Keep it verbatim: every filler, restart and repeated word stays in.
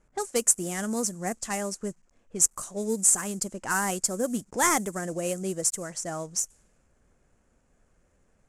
He'll fix the animals and reptiles with his cold scientific eye till they'll be glad to run away and leave us to ourselves.